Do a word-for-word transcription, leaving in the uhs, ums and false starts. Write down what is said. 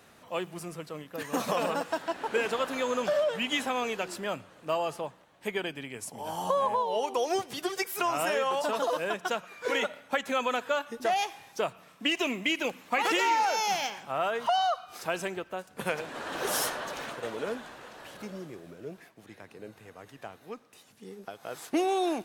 어이 무슨 설정일까 이거. 네, 저 같은 경우는 위기 상황이 닥치면 나와서 해결해드리겠습니다. 네. 어, 너무 믿음직스러우세요. 아, 그렇죠. 네, 자, 우리 화이팅 한번 할까? 네. 자, 자, 믿음, 믿음, 화이팅! 네. 아이, 잘생겼다. 그러면은 피디님이 오면은 우리 가게는 대박이다고 티비에 나가서. 음!